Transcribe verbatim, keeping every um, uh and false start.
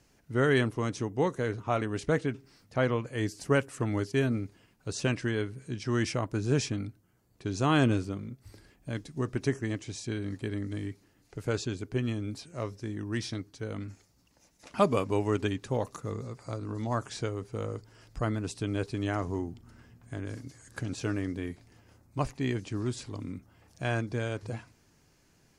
very influential book, highly respected, titled A Threat from Within, A Century of Jewish Opposition to Zionism. And we're particularly interested in getting the professor's opinions of the recent um, hubbub over the talk, of, uh, the remarks of uh, Prime Minister Netanyahu and, uh, concerning the Mufti of Jerusalem. And uh, to